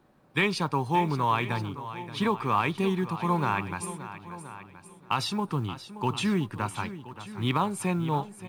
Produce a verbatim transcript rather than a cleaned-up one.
電車とホームの間に広く空いているところがあります。足元にご注意ください。にばん線の